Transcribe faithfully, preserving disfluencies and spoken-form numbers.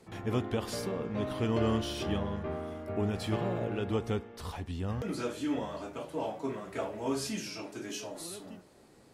Et votre personne, créneau d'un chien, au naturel, doit être très bien. Nous avions un répertoire en commun, car moi aussi je chantais des chansons.